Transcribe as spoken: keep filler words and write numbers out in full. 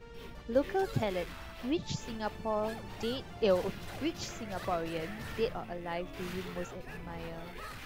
Local talent. Which Singapore dead, ew, which Singaporean, dead or alive, do you most admire?